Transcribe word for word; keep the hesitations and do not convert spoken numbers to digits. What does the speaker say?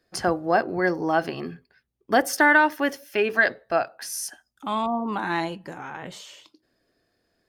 To what we're loving. Let's start off with favorite books. Oh my gosh.